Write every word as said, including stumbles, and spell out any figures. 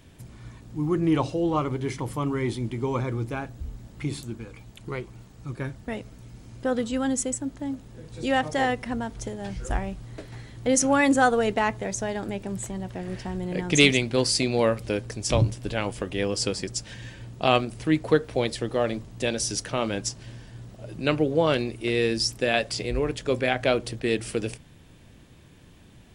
We wouldn't need a whole lot of additional fundraising to go ahead with that piece of the bid. Right. Okay. Right. Bill, did you want to say something? Just you have to come up to the, sure. Sorry. I just Warren's all the way back there, so I don't make him stand up every time and announce. Uh, good evening. Bill Seymour, the consultant to the town for Gale Associates. Um, three quick points regarding Dennis's comments. Uh, number one is that in order to go back out to bid for the